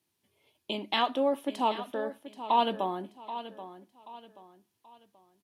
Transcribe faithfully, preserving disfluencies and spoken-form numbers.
In Outdoor Photographer, Audubon. Audubon. Audubon. Audubon.